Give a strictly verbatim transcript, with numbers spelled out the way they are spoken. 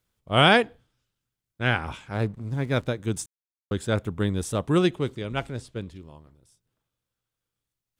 All right? Now, I, I got that good stuff. I have to bring this up really quickly. I'm not going to spend too long on this.